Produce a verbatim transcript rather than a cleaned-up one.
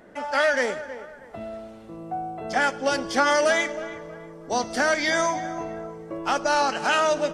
thirty. Chaplain Charlie will tell you about how the